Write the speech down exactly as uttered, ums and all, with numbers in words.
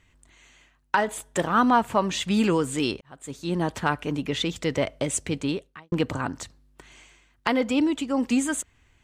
Als Drama vom Schwielowsee hat sich jener Tag in die Geschichte der S P D eingebrannt. Eine Demütigung dieses